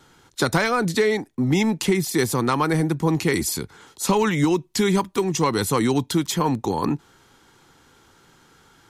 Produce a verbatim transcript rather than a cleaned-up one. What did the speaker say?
자, 다양한 디자인 밈 케이스에서 나만의 핸드폰 케이스, 서울 요트 협동조합에서 요트 체험권,